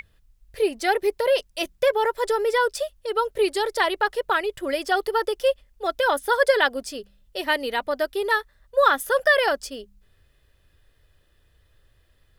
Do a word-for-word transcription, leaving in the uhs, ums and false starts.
Freezer ଭିତରେ ଏତେ ବରଫ ଜମିଯାଉଛି ଏବଂ ଫ୍ରିଜର୍ ଚାରିପାଖେ ପାଣି ଠୁଳେଇ ଯାଉଥିବା ଦେଖି ମୋତେ ଅସହଜ ଲାଗୁଛି, ଏହା ନିରାପଦ କି ନା ମୁଁ ଆଶଙ୍କାରେ ଅଛି।